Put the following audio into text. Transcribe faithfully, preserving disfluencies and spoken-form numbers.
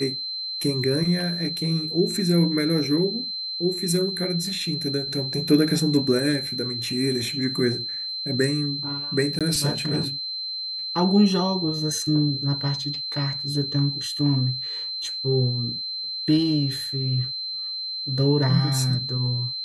quem ganha é quem ou fizer o melhor jogo ou fizer um cara desistir, entendeu? Então tem toda a questão do blefe, da mentira, esse tipo de coisa. É bem, Ah, bem interessante bacana. mesmo. Alguns jogos, assim, na parte de cartas eu tenho um costume, tipo, pife, Hum, sim. dourado.